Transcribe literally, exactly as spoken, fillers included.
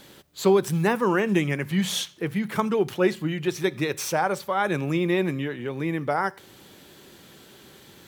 So it's never ending, and if you if you come to a place where you just get satisfied and lean in and you're, you're leaning back,